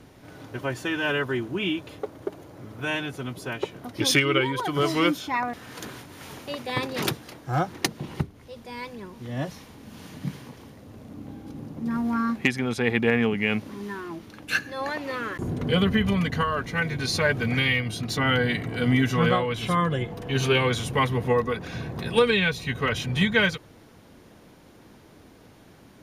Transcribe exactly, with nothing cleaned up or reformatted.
If I say that every week, then it's an obsession. Okay, you see what I used to live with? Shower. Hey, Daniel. Huh? Hey, Daniel. Yes? Noah. He's going to say, hey, Daniel again. No. No, I'm not. The other people in the car are trying to decide the name, since I am usually always Charlie. usually always responsible for it. But let me ask you a question. Do you guys